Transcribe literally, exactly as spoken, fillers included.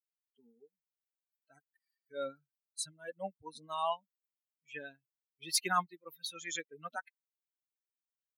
tu, tak jsem najednou poznal, že vždycky nám ty profesoři řekli, no tak